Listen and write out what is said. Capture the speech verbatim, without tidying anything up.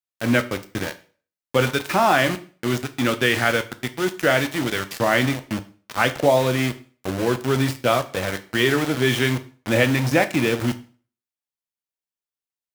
and Netflix today. But at the time, it was, you know, they had a particular strategy where they were trying to do high quality, award-worthy stuff. They had a creator with a vision, and they had an executive who